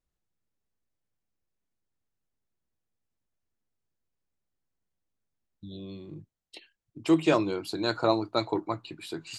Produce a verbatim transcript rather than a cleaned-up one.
Hmm. Çok iyi anlıyorum seni. Ya karanlıktan korkmak gibi işte.